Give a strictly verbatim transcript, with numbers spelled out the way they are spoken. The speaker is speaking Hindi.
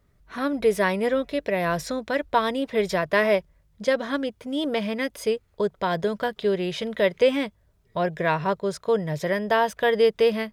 हम डिज़ाइनरों के प्रयासों पर पानी फिर जाता है जब हम इतनी मेहनत से उत्पादों का क्यूरेशन करते हैं और ग्राहक उसको नज़रअंदाज़ कर देते हैं।